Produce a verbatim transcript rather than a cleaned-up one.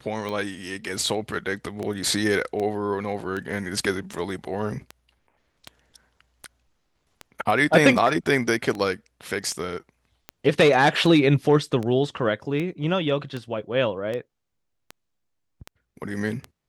point where like it gets so predictable. You see it over and over again. It just gets really boring. How do you think, think how do you think they could like fix that? If they actually enforce the rules correctly, you know Jokic's white whale, right? What do you mean?